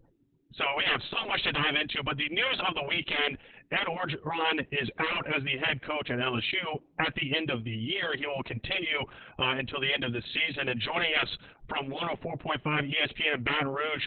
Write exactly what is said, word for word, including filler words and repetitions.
So we have so much to dive into, but the news of the weekend, Ed Orgeron is out as the head coach at L S U at the end of the year. He will continue uh, until the end of the season. And joining us from one oh four point five E S P N in Baton Rouge,